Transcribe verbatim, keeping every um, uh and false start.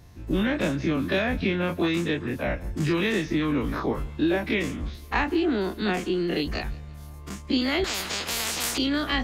Una canción cada quien la puede interpretar. Yo le deseo lo mejor. La queremos. Afirmó Martín Rica. Final.